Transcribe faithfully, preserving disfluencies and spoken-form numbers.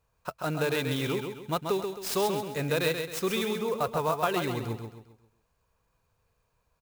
ಅಂದರೆ ನೀರು ಮತ್ತು ಸೋಮ್ ಎಂದರೆ ಸುರಿಯುವುದು ಅಥವಾ ಅಳೆಯುವುದು.